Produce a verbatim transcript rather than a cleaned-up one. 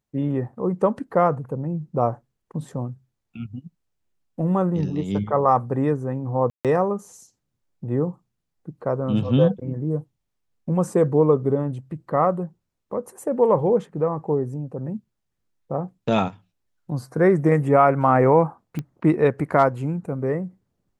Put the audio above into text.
Fria. Ou então picada também dá, funciona. Uhum. Uma linguiça Beleza. calabresa em rodelas, viu? Picada nas Uhum. rodelinhas ali, ó. Uma cebola grande picada. Pode ser cebola roxa, que dá uma corzinha também, tá? Tá. Uns três dentes de alho maior, pi- pi- é, picadinho também.